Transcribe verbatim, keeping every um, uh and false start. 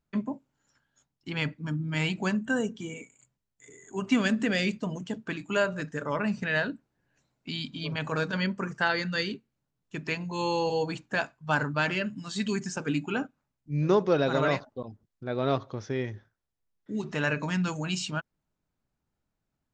tiempo y me, me- me di cuenta de que eh, últimamente me he visto muchas películas de terror en general y, y me acordé también porque estaba viendo ahí que tengo vista Barbarian. No sé si tuviste esa película, No, pero la Barbarian. conozco. La conozco, sí. Uh, te la recomiendo, es buenísima.